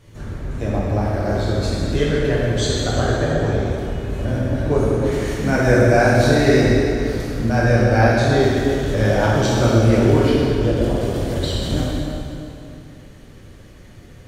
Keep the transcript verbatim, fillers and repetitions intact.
Tema placa verso di sentire perché anche se la parte è poi na verdade na verdade é, a aposentadoria hoje